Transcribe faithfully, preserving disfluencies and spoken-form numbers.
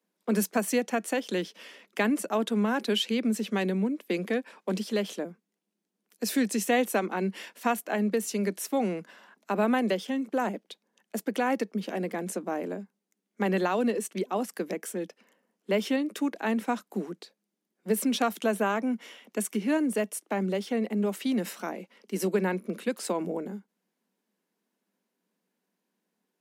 Und es passiert tatsächlich. Ganz automatisch heben sich meine Mundwinkel und ich lächle. Es fühlt sich seltsam an, fast ein bisschen gezwungen, aber mein Lächeln bleibt. Es begleitet mich eine ganze Weile. Meine Laune ist wie ausgewechselt. Lächeln tut einfach gut. Wissenschaftler sagen, das Gehirn setzt beim Lächeln Endorphine frei, die sogenannten Glückshormone.